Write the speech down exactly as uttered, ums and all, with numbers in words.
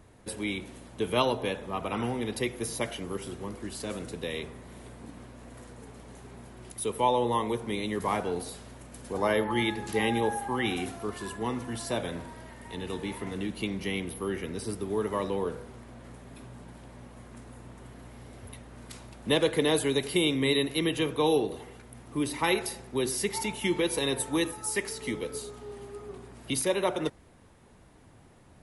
As we develop it, uh, but I'm only going to take this section, verses one through seven today. So follow along with me in your Bibles while I read Daniel three, verses one through seven, and it'll be from the New King James Version. This is the word of our Lord. Nebuchadnezzar the king made an image of gold, whose height was sixty cubits and its width six cubits. He set it up in the